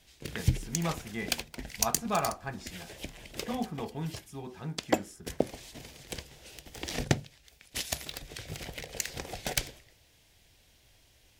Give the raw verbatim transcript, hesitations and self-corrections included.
すみます芸松原谷氏が恐怖の本質を探求する。